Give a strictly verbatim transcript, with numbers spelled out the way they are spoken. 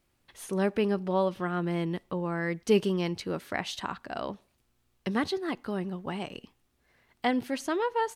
slurping a bowl of ramen or digging into a fresh taco. Imagine that going away. And for some of us,